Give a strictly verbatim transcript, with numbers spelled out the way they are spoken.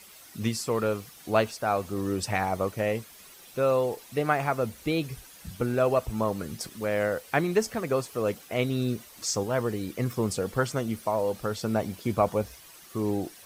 these sort of lifestyle gurus have, okay? They'll, they might have a big blow-up moment where, I mean, this kind of goes for, like, any celebrity, influencer, person that you follow, person that you keep up with who